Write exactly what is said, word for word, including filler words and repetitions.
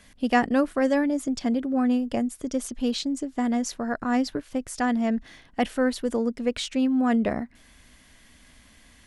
He got no further in his intended warning against the dissipations of Venice, for her eyes were fixed on him, at first with a look of extreme wonder,